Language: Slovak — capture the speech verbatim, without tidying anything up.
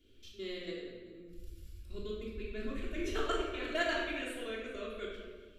hodnotných príbehoch a tak ďalej. Ja hľadám iné slovo, ako to obkočiť.